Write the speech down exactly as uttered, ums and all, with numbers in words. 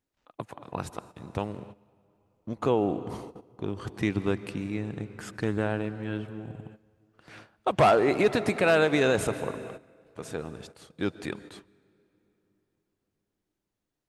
Opa, lá está. Então, o que eu, o que eu retiro daqui é que se calhar é mesmo. Opa, eu eu tento encarar a vida dessa forma, para ser honesto. Eu tento.